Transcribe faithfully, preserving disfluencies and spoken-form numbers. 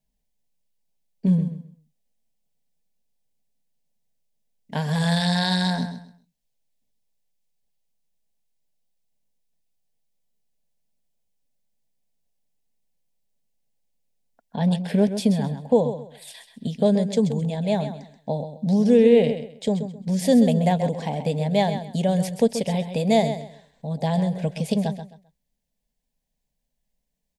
음. 아, 아니, 그렇지는 않고, 이거는 좀 뭐냐면, 어, 물을 좀 무슨 맥락으로 가야 되냐면, 이런 스포츠를 할 때는, 어, 나는 그렇게 생각,